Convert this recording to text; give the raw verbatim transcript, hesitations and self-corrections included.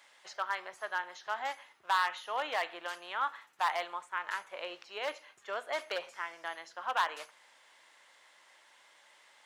دانشگاه‌هایی مثل دانشگاه ورشو یا یاگلونیا و علم و صنعت ای جی اچ جزء بهترین دانشگاه‌ها برای